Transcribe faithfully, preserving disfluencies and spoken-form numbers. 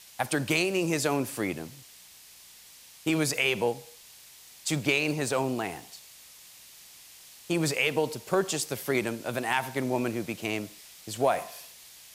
After gaining his own freedom, he was able to gain his own land. He was able to purchase the freedom of an African woman who became his wife.